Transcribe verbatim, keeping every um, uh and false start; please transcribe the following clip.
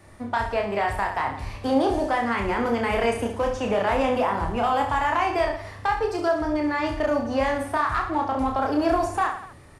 Dampak yang dirasakan ini bukan hanya mengenai resiko cedera yang dialami oleh para rider, tapi juga mengenai kerugian saat motor-motor ini rusak.